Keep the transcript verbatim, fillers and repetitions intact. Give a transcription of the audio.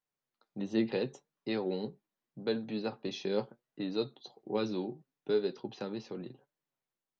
Les aigrettes, hérons, balbuzards-pêcheurs et autres oiseaux peuvent être observés sur l'île.